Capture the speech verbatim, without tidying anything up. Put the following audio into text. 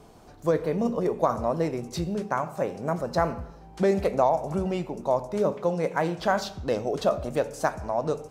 với cái mức độ hiệu quả nó lên đến chín mươi tám phẩy năm phần trăm. Bên cạnh đó, Realme cũng có tích hợp công nghệ i Charge để hỗ trợ cái việc sạc nó được